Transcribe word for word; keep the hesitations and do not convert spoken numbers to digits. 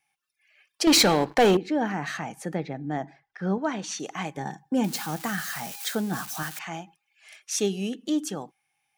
这首被热爱海子的人们格外喜爱的《面朝大海，春暖花开》，写于一九